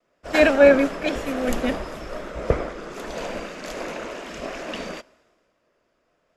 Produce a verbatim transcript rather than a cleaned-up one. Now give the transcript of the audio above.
Первая рыбка сегодня.